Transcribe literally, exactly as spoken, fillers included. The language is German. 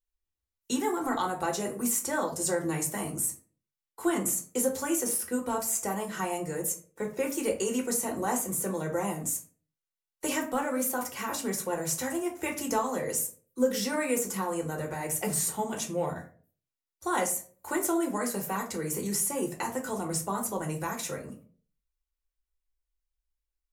Even when we're on a budget, we still deserve nice things. Quince is a place to scoop up stunning high-end goods for fifty to eighty percent less than similar brands. They have buttery soft cashmere sweaters starting at fifty dollars, luxurious Italian leather bags, and so much more. Plus, Quince only works with factories that use safe, ethical, and responsible manufacturing.